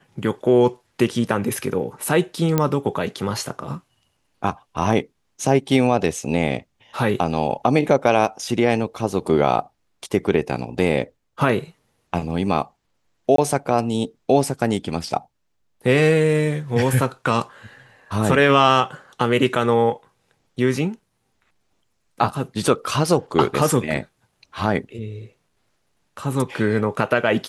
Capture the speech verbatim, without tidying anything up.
旅行って聞いたんですけど、最近はどこか行きましたか？あ、はい。最近はですね、はい。あの、アメリカから知り合いの家族が来てくれたので、はい。あの、今、大阪に、大阪に行きました。えー、大阪。それはい。はアメリカの友人あ、あ、か、実は家あ、族で家族。すね。はい。えー、家族の方が行き